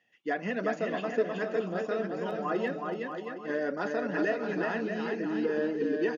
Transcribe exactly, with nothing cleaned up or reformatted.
يعني هنا مثلا حسب مثلا مثلا من نوع معين، مثلا هلاقي ان عندي اللي